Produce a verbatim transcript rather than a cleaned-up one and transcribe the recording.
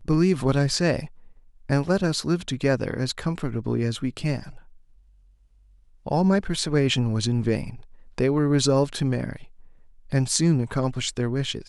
Believe what I say, and let us live together as comfortably as we can." All my persuasion was in vain. They were resolved to marry, and soon accomplished their wishes.